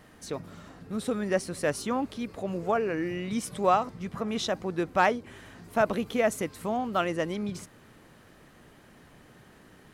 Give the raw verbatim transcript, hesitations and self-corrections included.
Nous sommes une association qui promouvoit l'histoire du premier chapeau de paille fabriqué à Sept-Fonds dans les années mille.